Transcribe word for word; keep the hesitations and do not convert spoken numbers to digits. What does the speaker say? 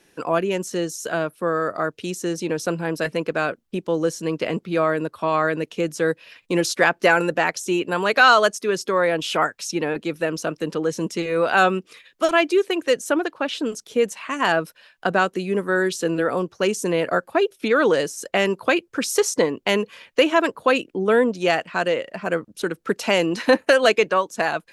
audiences uh, for our pieces. You know, sometimes I think about people listening to N P R in the car and the kids are, you know, strapped down in the back seat. And I'm like, oh, let's do a story on sharks, you know, give them something to listen to. Um, but I do think that some of the questions kids have about the universe and their own place in it are quite fearless and quite persistent. And they haven't quite learned yet how to how to sort of pretend like adults have.